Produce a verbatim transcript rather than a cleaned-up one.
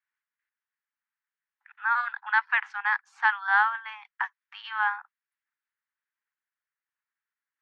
No, una persona saludable, activa.